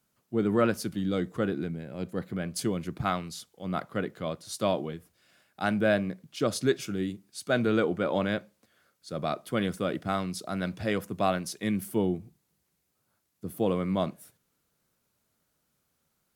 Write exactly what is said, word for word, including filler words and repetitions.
with a relatively low credit limit, I'd recommend two hundred pounds on that credit card to start with. And then just literally spend a little bit on it, so about twenty or thirty pounds, and then pay off the balance in full the following month.